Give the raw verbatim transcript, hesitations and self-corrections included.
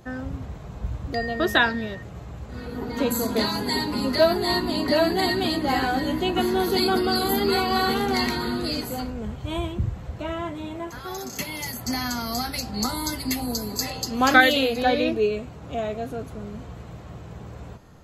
Don't let me What song is it? Take Don't let me, don't let me, don't let me down. I think I'm losing my mind now. It's in my head, got in a home. Now I make money move. Money, Cardi B. Cardi B. Yeah, I guess that's one.